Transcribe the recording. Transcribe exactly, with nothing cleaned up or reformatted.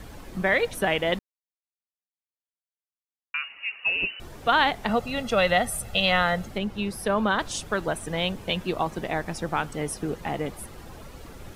I'm very excited. But I hope you enjoy this, and thank you so much for listening. Thank you also to Erica Cervantes, who edits